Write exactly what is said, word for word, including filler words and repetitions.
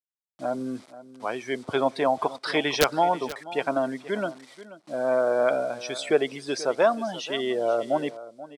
Euh, ouais, je vais me présenter encore très légèrement. Donc Pierre-Alain Lucbulle, euh, je suis à l'église de Saverne. J'ai euh, mon époux